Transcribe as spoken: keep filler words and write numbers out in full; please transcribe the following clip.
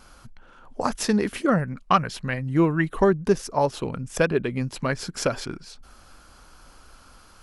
Watson, if you are an honest man, you will record this also and set it against my successes.